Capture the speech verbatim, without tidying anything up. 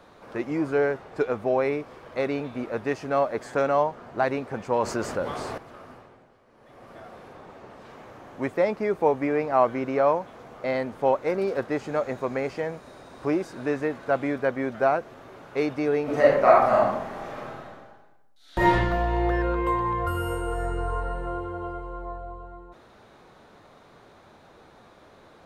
the user to avoid adding the additional external lighting control systems. We thank you for viewing our video, and for any additional information, please visit w w w dot a d link tech dot com.